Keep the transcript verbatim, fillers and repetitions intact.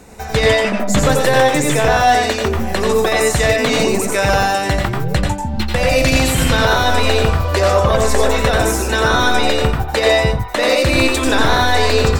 Yeah, superstar in sky, blue face shining in sky. Baby tsunami, your body's running like tsunami. Yeah, baby tonight,